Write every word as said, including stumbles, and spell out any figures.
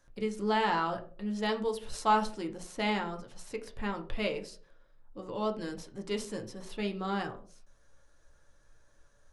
It is loud and resembles precisely the sound of a six-pound piece of ordnance at the distance of three miles.